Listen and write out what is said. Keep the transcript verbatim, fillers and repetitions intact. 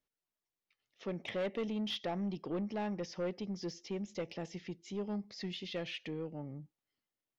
Von Kraepelin stammen die Grundlagen des heutigen Systems der Klassifizierung psychischer Störungen.